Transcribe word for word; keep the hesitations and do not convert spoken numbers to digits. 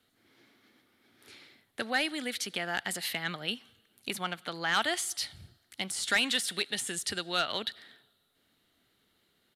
The way we live together as a family is one of the loudest and strangest witnesses to the world